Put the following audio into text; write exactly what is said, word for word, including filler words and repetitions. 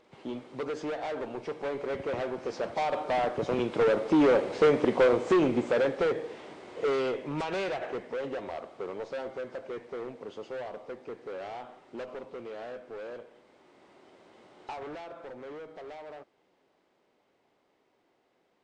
Y vos decías algo, muchos pueden creer que es algo que se aparta, que son introvertidos, excéntricos, en fin, diferentes eh, maneras que pueden llamar, pero no se dan cuenta que este es un proceso de arte que te da la oportunidad de poder hablar por medio de palabras